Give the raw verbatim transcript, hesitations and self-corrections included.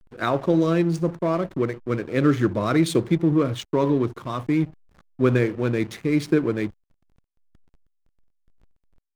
alkalines the product when it when it enters your body. So people who have struggle with coffee, when they when they taste it, when they